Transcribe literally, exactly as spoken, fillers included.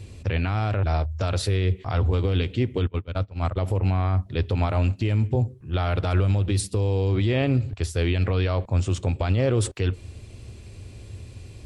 entrenar, adaptarse al juego del equipo, el volver a tomar la forma le tomará un tiempo. La verdad lo hemos visto bien, que esté bien rodeado con sus compañeros, que él